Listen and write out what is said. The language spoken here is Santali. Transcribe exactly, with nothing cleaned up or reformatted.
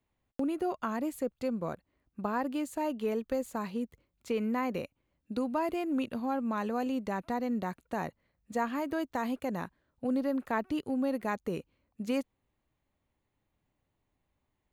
ᱩᱱᱤ ᱫᱚ ᱟᱨᱮ ᱥᱮᱯᱴᱮᱢᱵᱚᱨ ᱵᱟᱨᱜᱮᱥᱟᱭ ᱜᱮᱞᱯᱮ ᱥᱟᱹᱦᱤᱛ ᱪᱮᱱᱱᱟᱭ ᱨᱮ ᱫᱩᱵᱟᱭ ᱨᱮᱱ ᱢᱤᱫᱦᱚᱲ ᱢᱟᱞᱣᱟᱞᱤ ᱰᱟᱴᱟ ᱨᱮᱱ ᱰᱟᱠᱛᱟᱨ, ᱡᱟᱦᱟᱸᱭ ᱫᱚᱭ ᱛᱟᱦᱮᱸᱠᱟᱱᱟ ᱩᱱᱤᱨᱮᱱ ᱠᱟᱹᱴᱤᱡ ᱩᱢᱮᱨ ᱜᱟᱛᱮ ᱡᱮᱥ